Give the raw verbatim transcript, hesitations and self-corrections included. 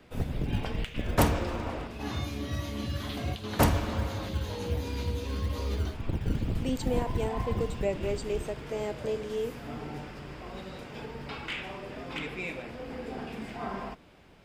बीच में आप यहाँ पे कुछ बेवरेज ले सकते हैं अपने लिए।